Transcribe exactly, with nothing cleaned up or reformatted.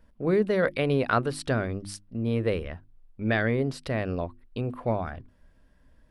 "Were there any other stones near there?" Marion Stanlock inquired.